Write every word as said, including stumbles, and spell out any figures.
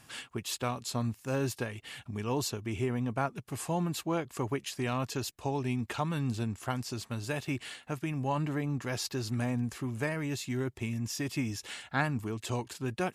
which starts on Thursday, and we'll also be hearing about the performance work for which the artists Pauline Cummins and Francis Mazzetti have been wandering dressed as men through various European cities, and we'll talk to the Dutch